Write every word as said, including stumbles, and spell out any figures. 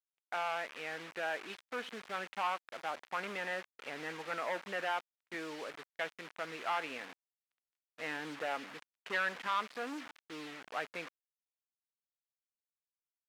uh, and uh, each person is going to talk about twenty minutes, and then we're going to open it up to a discussion from the audience. And um, Karen Thompson, who I think